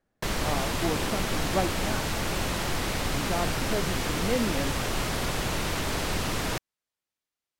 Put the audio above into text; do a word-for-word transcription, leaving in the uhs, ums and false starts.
uh, for something right now. And God's present dominion